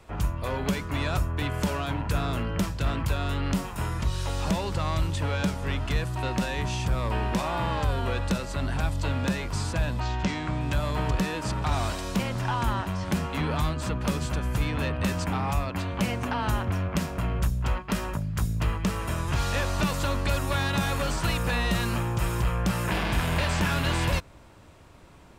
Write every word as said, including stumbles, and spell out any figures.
Oh, wake me up before I'm done, done, done. Hold on to every gift that they show. Oh, it doesn't have to make sense. You know it's art. It's art. You aren't supposed to feel it. It's art. It's art. It felt so good when I was sleeping. It sounded sweet.